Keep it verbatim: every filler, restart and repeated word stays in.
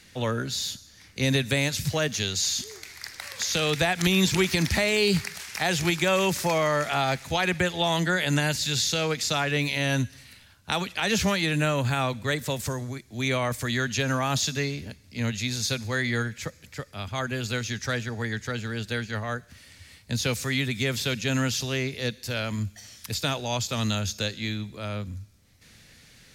dollars in advance pledges. So that means we can pay as we go for uh, quite a bit longer, and that's just so exciting. And I, w- I just want you to know how grateful for we, we are for your generosity. You know, Jesus said, where your tr- tr- uh, heart is, there's your treasure. Where your treasure is, there's your heart. And so for you to give so generously, it um, it's not lost on us that you... Um,